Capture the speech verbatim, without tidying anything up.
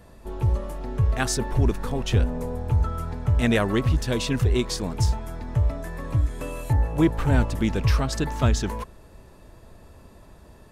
our supportive culture, and our reputation for excellence. We're proud to be the trusted face of